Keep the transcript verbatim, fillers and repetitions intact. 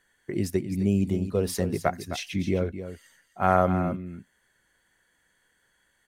it is that you need, and you've got to send it back to the studio. Um,